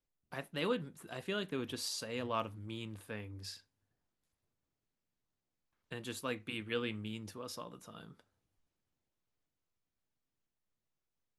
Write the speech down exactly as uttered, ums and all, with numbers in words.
I they would I feel like they would just say a lot of mean things and just like be really mean to us all the time.